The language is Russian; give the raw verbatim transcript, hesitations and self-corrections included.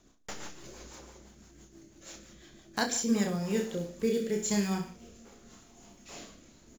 оксимирон ютуб переплетено